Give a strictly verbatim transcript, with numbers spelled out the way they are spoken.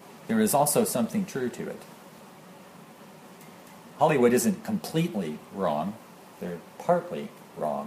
there is also something true to it. Hollywood isn't completely wrong, they're partly wrong.